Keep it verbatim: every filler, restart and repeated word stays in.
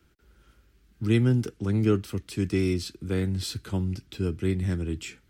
Raymond lingered for two days, then succumbed to a brain hemorrhage.